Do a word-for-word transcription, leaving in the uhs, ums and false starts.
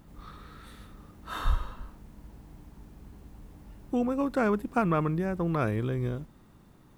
กูไม่เข้าใจว่าที่ผ่านมามันแย่ตรงไหนอะไรเงี้ย